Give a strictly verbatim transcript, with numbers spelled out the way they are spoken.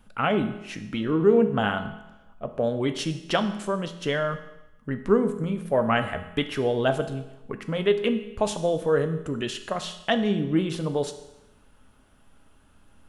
I should be a ruined man. Upon which he jumped from his chair, reproved me for my habitual levity, which made it impossible for him to discuss any reasonable